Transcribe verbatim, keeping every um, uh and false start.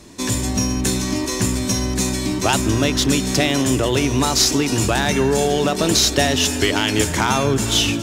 That makes me tend to leave my sleeping bag rolled up and stashed behind your couch.